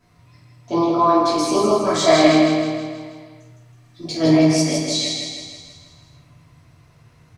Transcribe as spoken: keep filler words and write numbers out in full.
Then you're going to single crochet into the next stitch.